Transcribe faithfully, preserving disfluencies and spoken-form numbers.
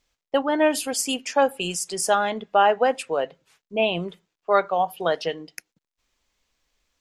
The winners receive trophies designed by Wedgwood, named for a golf legend.